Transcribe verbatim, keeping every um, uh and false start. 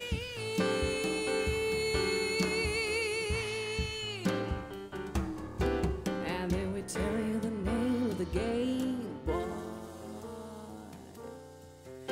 And then we tell you the name of the game.